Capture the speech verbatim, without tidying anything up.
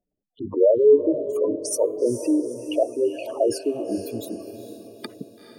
To graduate from Salkantay Catholic High School in Tucson.